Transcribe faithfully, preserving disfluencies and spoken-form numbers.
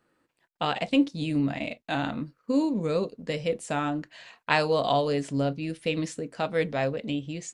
Uh, I think you might. Um, who wrote the hit song "I Will Always Love You," famously covered by Whitney Houston?